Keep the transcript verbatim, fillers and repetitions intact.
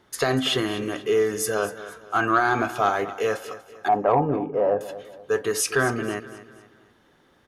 extension is uh, unramified if and only if the discriminant